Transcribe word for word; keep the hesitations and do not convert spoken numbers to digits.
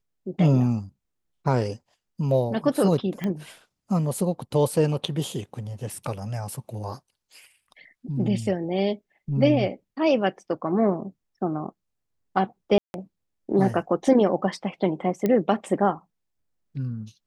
みたいな、うん。はい。もう、なことをすごい、聞いたんあの、すごく統制の厳しい国ですからね、あそこは。うですん。よね。うん。で、体罰とかも、その、あって、なはい。んかこう、罪を犯した人に対する罰が、うん。